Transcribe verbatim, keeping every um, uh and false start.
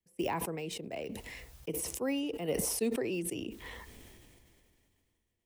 the Affirmation Babe. It's free and it's super easy.